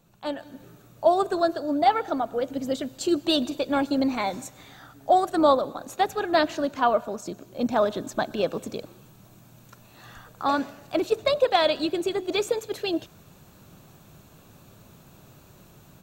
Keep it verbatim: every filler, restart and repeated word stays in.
And all of the ones that we'll never come up with because they're sort of too big to fit in our human heads, all of them all at once. That's what an actually powerful super intelligence might be able to do. Um, and if you think about it, you can see that the distance between